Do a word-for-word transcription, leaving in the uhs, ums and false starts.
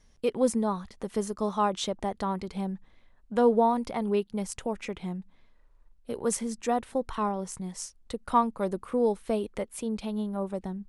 It was not the physical hardship that daunted him, though want and weakness tortured him. It was his dreadful powerlessness to conquer the cruel fate that seemed hanging over them.